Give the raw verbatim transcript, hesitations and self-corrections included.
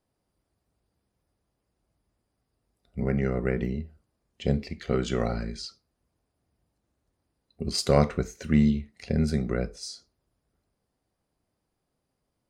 And when you are ready, gently close your eyes. We'll start with three cleansing breaths.